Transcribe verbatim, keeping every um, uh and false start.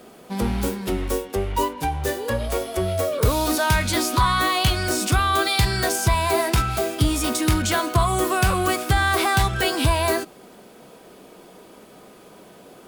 Rules are just lines drawn in the sand, easy to jump over with a helping hand.